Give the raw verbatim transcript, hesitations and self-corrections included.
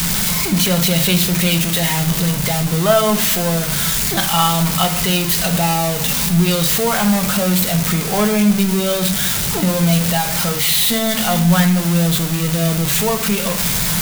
T L T F Facebook page, which I have linked down below for um, updates about wheels for Emerald Coast and pre-ordering the wheels. We will make that post soon of when the wheels will be available for pre